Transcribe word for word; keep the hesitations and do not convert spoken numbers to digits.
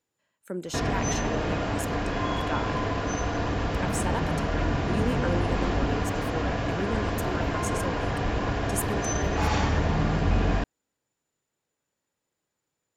from distraction and perspective with God. I've set up a time really early in the mornings before everyone else in my house is awake to spend time with God.